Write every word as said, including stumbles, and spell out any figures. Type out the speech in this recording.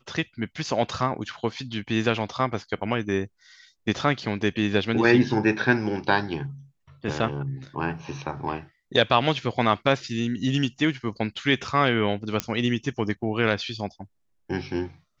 trip, mais plus en train, où tu profites du paysage en train, parce qu'apparemment, il y a des, des trains qui ont des paysages Ouais, magnifiques. ils ont des trains de montagne. C'est ça. Euh, ouais, c'est ça, ouais. Et apparemment, tu peux prendre un pass illim- illimité, où tu peux prendre tous les trains euh, en- de façon illimitée pour découvrir la Suisse en train. Mhm.